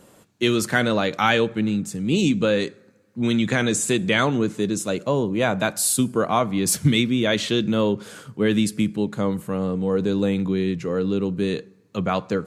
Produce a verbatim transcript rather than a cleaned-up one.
it was kind of like eye-opening to me. But when you kind of sit down with it, it's like, oh, yeah, that's super obvious. Maybe I should know where these people come from or their language or a little bit about their